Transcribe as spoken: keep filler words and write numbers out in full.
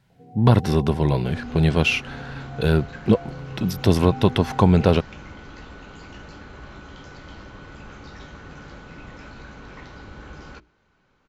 Bardzo zadowolonych, ponieważ, e, no, to to zwro to to w komentarzach